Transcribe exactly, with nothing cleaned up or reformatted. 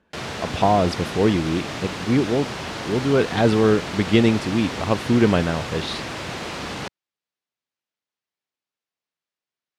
a pause before you eat. Like we will we'll do it as we're beginning to eat. I'll have food in my mouth. I just,